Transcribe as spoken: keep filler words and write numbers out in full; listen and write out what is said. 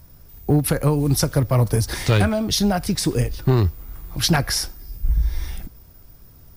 ونسكر بارونتيز. طيب. أما باش نعطيك سؤال باش نعكس